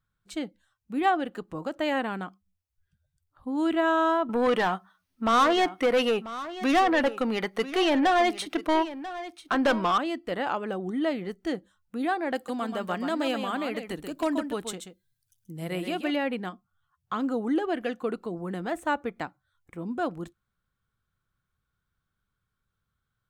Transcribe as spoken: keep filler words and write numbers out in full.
விழாவிற்கு போக தயாரானா. ஹூரா பூரா, மாயத்திரையே, விழா நடக்கும் இடத்துக்கு என்ன அழைச்சிட்டு போ. அந்த மாயத்திரை அவளை உள்ள இழுத்து விழா நடக்கும் அந்த வண்ணமயமான இடத்திற்கு கொண்டு போச்சு. நிறைய விளையாடினா. அங்கு உள்ளவர்கள் கொடுக்கும் உணவை சாப்பிட்டா. ரொம்ப